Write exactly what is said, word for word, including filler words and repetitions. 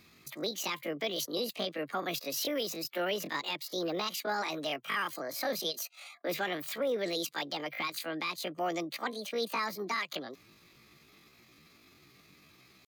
Weeks after a British newspaper published a series of stories about Epstein and Maxwell and their powerful associates, was one of three released by Democrats from a batch of more than twenty-three thousand documents.